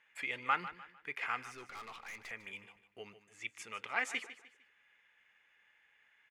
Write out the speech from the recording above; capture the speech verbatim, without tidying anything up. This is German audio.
Für ihren Mann bekam sie sogar noch einen Termin um siebzehn Uhr dreißig.